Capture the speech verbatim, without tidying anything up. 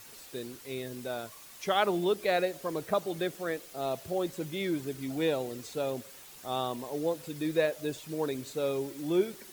and, and uh, try to look at it from a couple different uh, points of views, if you will. And so um, I want to do that this morning. So Luke